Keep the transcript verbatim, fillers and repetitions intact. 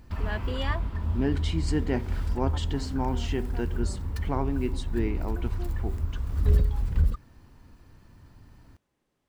Flavia? Melchizedek watched a small ship that was plowing its way out of the port.